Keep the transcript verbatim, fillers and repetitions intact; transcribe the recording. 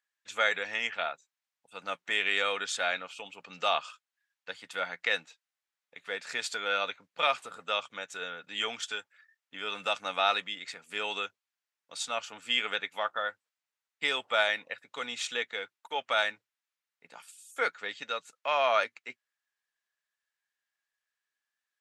waar je doorheen gaat. Of dat nou periodes zijn of soms op een dag. Dat je het wel herkent. Ik weet, gisteren had ik een prachtige dag met uh, de jongste. Die wilde een dag naar Walibi. Ik zeg wilde. Want 's nachts om vier uur werd ik wakker. Keelpijn. Echt, ik kon niet slikken. Koppijn. Ik dacht, fuck, weet je dat. Oh, ik... ik